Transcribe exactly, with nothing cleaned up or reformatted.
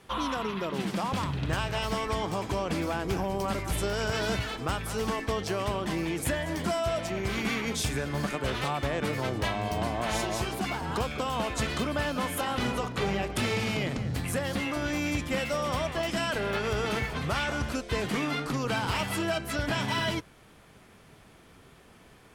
になるんだろう。どうも長野の誇りは日本アルプス、松本城に善光寺、自然の中で食べるのはご当地久留米の山賊焼き。全部いいけどお手軽、丸くてふっくら熱々な愛